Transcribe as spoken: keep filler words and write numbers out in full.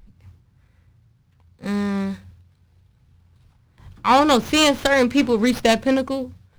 Mm, I don't know. Seeing certain people reach that pinnacle,